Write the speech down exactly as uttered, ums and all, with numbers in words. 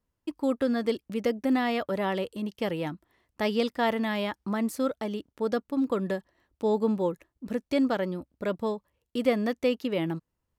തുണികൂട്ടുന്നതിൽ വിദഗ്ദ്ധനായ ഒരാളെ എനിക്കറിയാം തയ്യൽക്കാരനായ മൻസൂർ അലി പുതപ്പും കൊണ്ടു പോകുമ്പോൾ ഭൃത്യൻ പറഞ്ഞു പ്രഭോ ഇതെന്നത്തേക്കു വേണം.